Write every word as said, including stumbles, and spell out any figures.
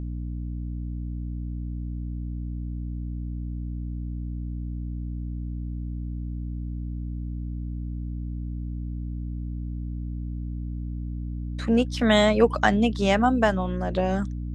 Tunik mi? Yok anne, giyemem ben onları.